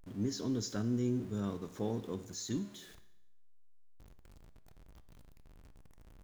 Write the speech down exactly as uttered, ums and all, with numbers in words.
Misunderstanding were the fault of the suit?